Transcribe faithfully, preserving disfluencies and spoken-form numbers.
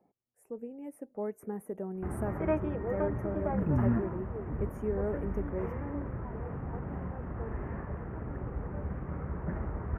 Slovenia supports Macedonia's sovereignty and territorial integrity, its Euro integration.